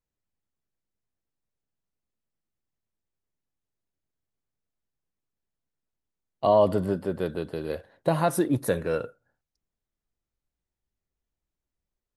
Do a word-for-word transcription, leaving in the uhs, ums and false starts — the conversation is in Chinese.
哦，对对对对对对对，但它是一整个